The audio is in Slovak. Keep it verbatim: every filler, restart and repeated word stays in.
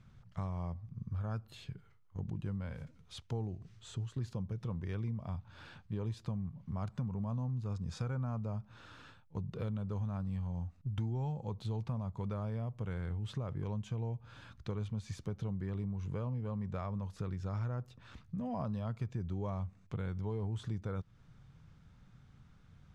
A hrať ho budeme spolu s huslistom Petrom Bielým a violistom Martinom Rumanom. Zaznie serenáda od Erne Dohnányho, duo od Zoltána Kodája pre husle a violončelo, ktoré sme si s Petrom Bielým už veľmi, veľmi dávno chceli zahrať. No a nejaké tie dua pre dvojo huslí teraz